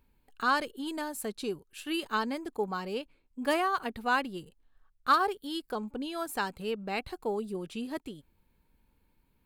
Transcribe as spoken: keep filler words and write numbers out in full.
આરઈના સચિવ શ્રી આનંદ કુમારે ગયા અઠવાડિયે આરઈ કંપનીઓ સાથે બેઠકો યોજી હતી.